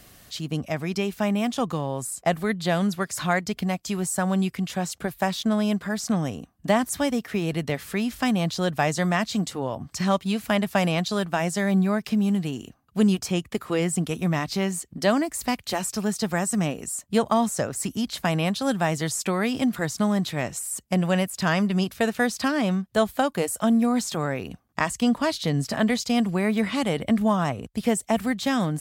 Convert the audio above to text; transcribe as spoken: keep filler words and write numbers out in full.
achieving everyday financial goals. Edward Jones works hard to connect you with someone you can trust professionally and personally. That's why they created their free financial advisor matching tool to help you find a financial advisor in your community. When you take the quiz and get your matches, don't expect just a list of resumes. You'll also see each financial advisor's story and personal interests. And when it's time to meet for the first time, they'll focus on your story, asking questions to understand where you're headed and why. Because Edward Jones